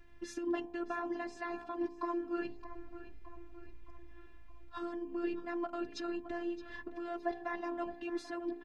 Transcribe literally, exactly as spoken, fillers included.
Sứ mệnh tự bào là giải phóng con người. Hơn mười năm ở trời Tây, vừa vất vả lao động kiếm sống,